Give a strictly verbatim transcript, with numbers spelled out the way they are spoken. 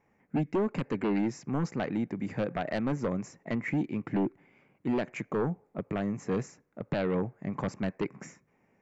Retail categories most likely to be hurt by Amazon's entry include electrical, appliances, apparel, and cosmetics.